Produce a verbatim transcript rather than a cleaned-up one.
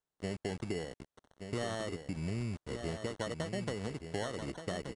ponto br. Claro que nunca você agora está tentando fora do estado.